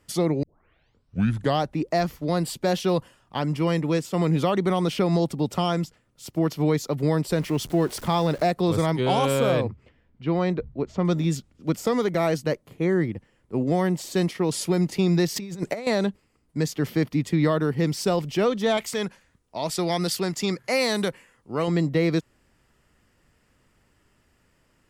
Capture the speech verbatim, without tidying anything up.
Episode We've got the F one special. I'm joined with someone who's already been on the show multiple times, sports voice of Warren Central Sports, Colin Eccles, What's and I'm good? also joined with some of these with some of the guys that carried the Warren Central swim team this season, and Mister fifty-two yarder himself, Joe Jackson, also on the swim team, and Roman Davis.